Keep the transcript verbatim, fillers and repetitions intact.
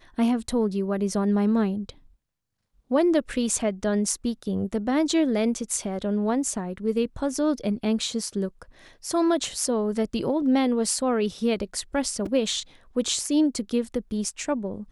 I have told you what is on my mind." When the priest had done speaking, the badger leant its head on one side with a puzzled and anxious look, so much so that the old man was sorry he had expressed a wish which seemed to give the beast trouble.